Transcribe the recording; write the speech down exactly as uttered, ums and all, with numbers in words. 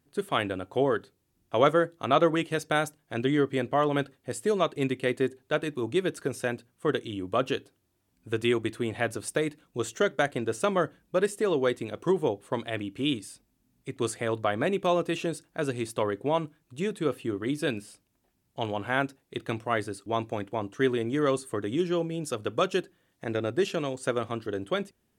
to find an accord. However, another week has passed and the European Parliament has still not indicated that it will give its consent for the E U budget. The deal between heads of state was struck back in the summer but is still awaiting approval from M E Ps. It was hailed by many politicians as a historic one due to a few reasons. On one hand, it comprises one point one trillion euros for the usual means of the budget and an additional seven hundred twenty